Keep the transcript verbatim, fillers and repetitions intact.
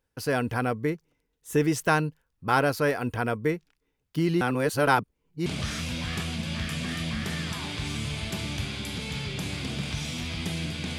सय अन्ठानब्बे, सिविस्तान बाह्र सय अन्ठानब्बे, किली सडाब यी